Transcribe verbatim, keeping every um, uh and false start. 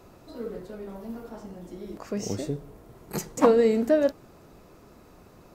점수를 몇 점이라고 생각하시는지. 구십? 저는 인터뷰